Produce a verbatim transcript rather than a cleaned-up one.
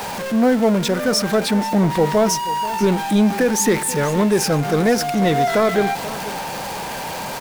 Noi vom încerca să facem un popas în intersecția unde se întâlnesc inevitabil